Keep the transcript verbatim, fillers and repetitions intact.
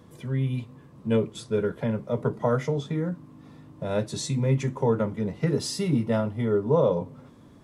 three notes that are kind of upper partials here. Uh, it's a C major chord. I'm going to hit a C down here low,